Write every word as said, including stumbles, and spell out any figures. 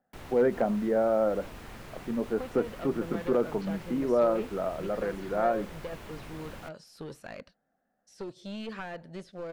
puede cambiar así, no sé, sus, sus estructuras cognitivas, la, la realidad.